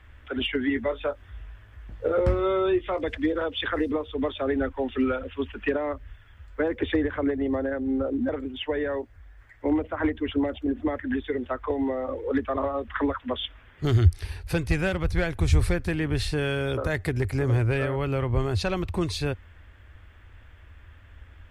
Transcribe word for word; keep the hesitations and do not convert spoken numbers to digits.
في الشوفي برشا أه اصابه كبيره باش يخلي بلاصتو برشا علينا يكون في, في وسط التيران، وهذاك الشيء اللي خلاني معناها نرفز شويه وما تسحليتوش الماتش من سمعت البليسير نتاعكم وليت انا تخلقت برشا. في انتظار بتبيع الكشوفات اللي باش تاكد الكلام هذايا، ولا ربما ان شاء الله ما تكونش